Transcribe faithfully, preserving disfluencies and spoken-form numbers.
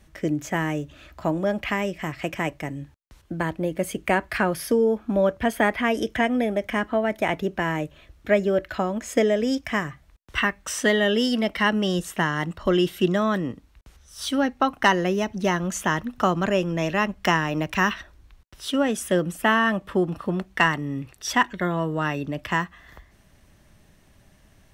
ขึ้นชายของเมืองไทยค่ะคล้ายๆกันบัดนี้ก็สิกลับเข้าสู่โหมดภาษาไทยอีกครั้งหนึ่งนะคะเพราะว่าจะอธิบายประโยชน์ของเซเลอรี่ค่ะผักเซเลอรี่นะคะมีสารโพลีฟีนอลช่วยป้องกันและยับยั้งสารก่อมะเร็งในร่างกายนะคะช่วยเสริมสร้างภูมิคุ้มกันชะลอวัยนะคะ